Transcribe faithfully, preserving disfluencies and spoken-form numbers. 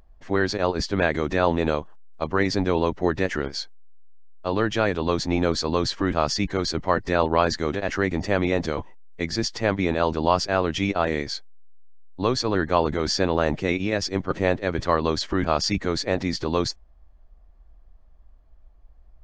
Fuerza el estómago del niño, abrasandolo por detrás. Alergia de los niños a los frutos secos aparte del riesgo de atragantamiento, existe también el de las alergias. Los alergólogos señalan que es importante evitar los frutos secos antes de los